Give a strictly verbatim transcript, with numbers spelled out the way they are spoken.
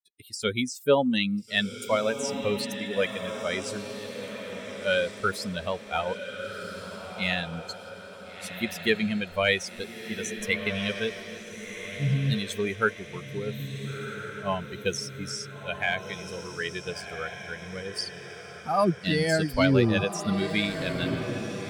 so he's filming, and Twilight's supposed to be like an advisor, uh, person to help out, and she keeps giving him advice, but he doesn't take any of it, mm-hmm. and he's really hard to work with, um, because he's a hack and he's overrated as a director anyways. How dare you! And so Twilight you. edits the movie, and then